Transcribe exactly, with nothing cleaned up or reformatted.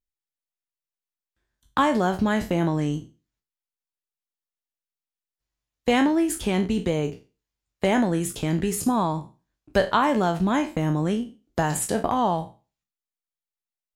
I love my family. Families can be big. Families can be small. But I love my family best of all.